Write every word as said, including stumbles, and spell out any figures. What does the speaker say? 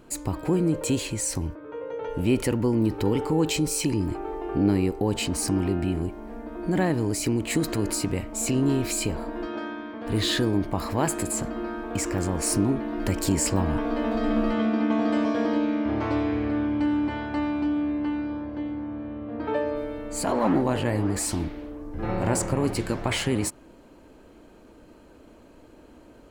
Спокойный тихий сон. Ветер был не только очень сильный, но и очень самолюбивый. Нравилось ему чувствовать себя сильнее всех. Решил он похвастаться и сказал сну такие слова. Салам, уважаемый сон, раскройте-ка пошире